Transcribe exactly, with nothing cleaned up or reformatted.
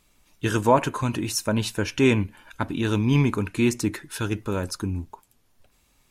Ihre Worte konnte ich zwar nicht verstehen, aber ihre Mimik und Gestik verriet bereits genug.